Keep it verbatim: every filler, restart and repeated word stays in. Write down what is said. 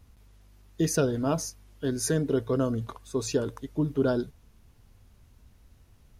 Es además el centro económico, social y cultural.